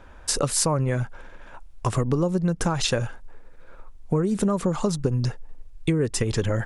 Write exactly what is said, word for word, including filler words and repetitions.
of Sonia, of her beloved Natasha, or even of her husband, irritated her.